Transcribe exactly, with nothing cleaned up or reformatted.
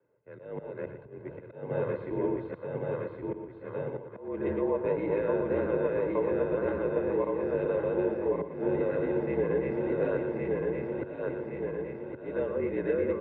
إلى غير ذلك